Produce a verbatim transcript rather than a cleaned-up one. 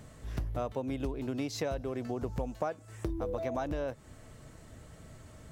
uh, Pemilu Indonesia dua ribu dua puluh empat, uh, bagaimana